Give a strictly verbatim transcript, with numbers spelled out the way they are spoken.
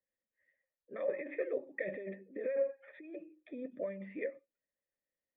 Now, if you look at it, there are three key points here.